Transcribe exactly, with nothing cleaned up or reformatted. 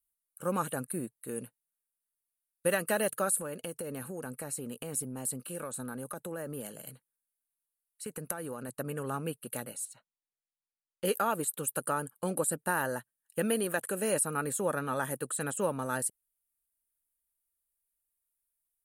Romahdan kyykkyyn. Vedän kädet kasvojen eteen ja huudan käsiini ensimmäisen kirosanan, joka tulee mieleen. Sitten tajuan, että minulla on mikki kädessä. Ei aavistustakaan, onko se päällä, ja menivätkö V-sanani suorana lähetyksenä suomalaisiin.